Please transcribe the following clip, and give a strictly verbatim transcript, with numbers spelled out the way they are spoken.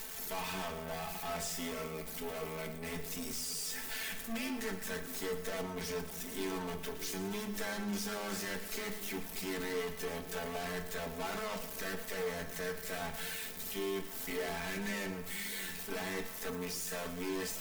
pahalla asialla tuolla netissä. Minkä takia tämmöiset ilmoitukset, niitä on sellaisia ketjukirjeitä, joita lähdetään varoa tätä ja tätä tyyppiä hänen lähettämissään viestissä.